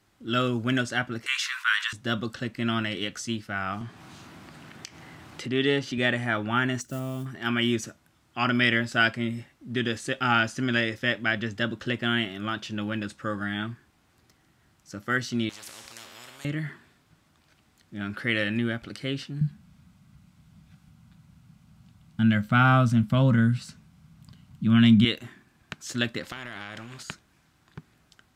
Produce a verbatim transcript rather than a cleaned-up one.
load Windows applications by just double clicking on a E X E file. To do this, you gotta have Wine installed. I'm gonna use Automator so I can do the uh, simulate effect by just double clicking on it and launching the Windows program. So first you need to just open up Automator. We're gonna create a new application. Under Files and Folders, you wanna get selected Finder items.